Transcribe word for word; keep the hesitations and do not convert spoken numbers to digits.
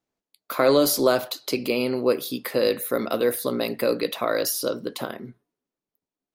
Carlos left to gain what he could from other flamenco guitarists of the time.